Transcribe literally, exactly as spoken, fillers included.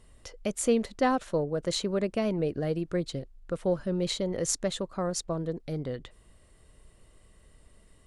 It seemed doubtful whether she would again meet Lady Bridget before her mission as special correspondent ended.